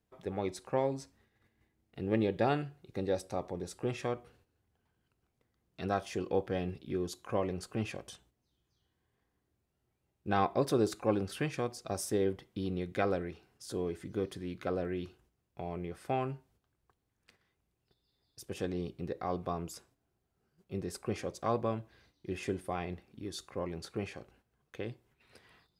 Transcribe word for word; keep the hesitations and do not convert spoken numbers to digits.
the more it scrolls. And when you're done, you can just tap on the screenshot and that should open your scrolling screenshot. Now, also the scrolling screenshots are saved in your gallery. So if you go to the gallery on your phone, especially in the albums, in the screenshots album, you should find your scrolling screenshot. Okay.